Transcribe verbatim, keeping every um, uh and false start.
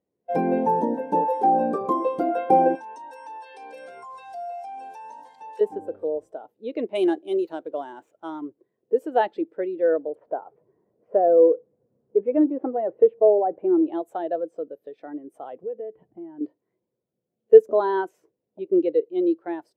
This is the cool stuff. You can paint on any type of glass. Um, this is actually pretty durable stuff. So if you're going to do something like a fishbowl, I paint on the outside of it so the fish aren't inside with it. And this glass, you can get it any craft